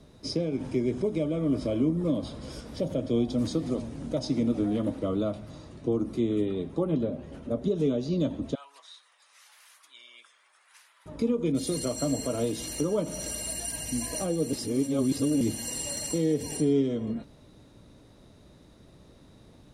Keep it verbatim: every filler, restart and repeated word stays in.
Ser que después que hablaron los alumnos, ya está todo hecho. Nosotros casi que no tendríamos que hablar, porque pone la, la piel de gallina escucharnos. Y creo que nosotros trabajamos para eso. Pero bueno, algo que se venía avisando. Este...